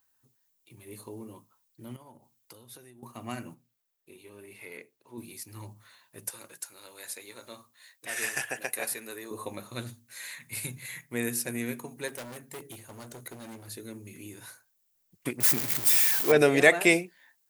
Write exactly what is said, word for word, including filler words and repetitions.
Y me dijo uno, no, no, todo se dibuja a mano. Y yo dije, uy, no, esto, esto no lo voy a hacer yo, no. Nadie me queda haciendo dibujo mejor. Y me desanimé completamente y jamás toqué una animación en mi vida. Bueno, Toqué mira más, que...